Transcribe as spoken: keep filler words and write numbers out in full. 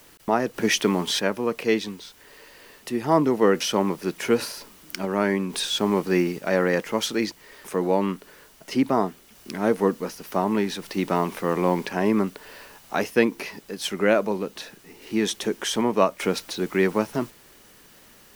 I had pushed him on several occasions to hand over some of the truth around some of the I R A atrocities. For one, T-Ban. I've worked with the families of T-Ban for a long time, and I think it's regrettable that he has took some of that truth to the grave with him.